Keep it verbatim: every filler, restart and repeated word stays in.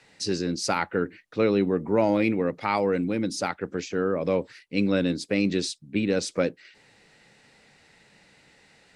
in soccer. Clearly we're growing. We're a power in women's soccer for sure, although England and Spain just beat us. But